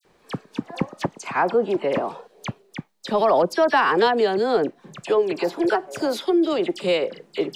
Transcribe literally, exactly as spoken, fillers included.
자극이 돼요. 저걸 어쩌다 안 하면은 좀 이렇게 손 같은 손도 이렇게, 이렇게